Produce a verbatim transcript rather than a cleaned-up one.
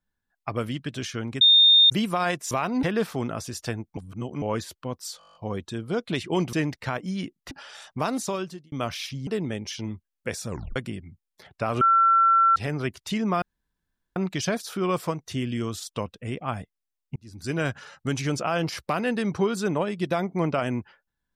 Aber wie bitteschön geht Wie weit waren Telefonassistenten und Voicebots heute wirklich? Und sind K I, wann sollte die Maschine den Menschen besser übergeben? Darüber Henrik Thielmann, Geschäftsführer von Telius Punkt A I. In diesem Sinne wünsche ich uns allen spannende Impulse, neue Gedanken und einen